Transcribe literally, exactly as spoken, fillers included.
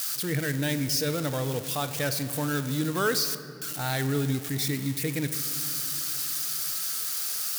three hundred ninety-seven of our little podcasting corner of the universe. I really do appreciate you taking it.